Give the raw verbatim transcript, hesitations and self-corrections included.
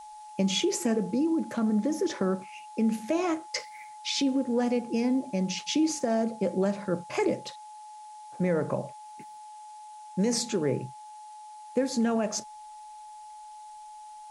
And she said a bee would come and visit her. In fact, she would let it in, and she said it let her pet it. Miracle. Mystery. There's no explanation.